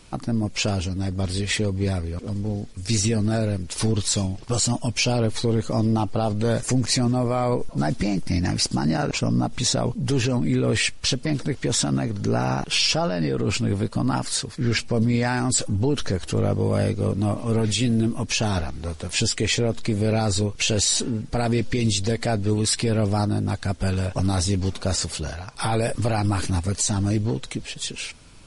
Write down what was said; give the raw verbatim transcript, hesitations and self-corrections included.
na tym obszarze najbardziej się objawił. On był wizjonerem, twórcą. To są obszary, w których on naprawdę funkcjonował najpiękniej, najwspanialej. On napisał dużą ilość przepięknych piosenek dla szalenie różnych wykonawców. Już pomijając Budkę, która była jego no, rodzinnym obszarem. To te wszystkie środki wyrazu przez prawie pięć dekad były skierowane na kapelę o nazwie Budka Suflera. Ale w ramach nawet samej Budki przecież.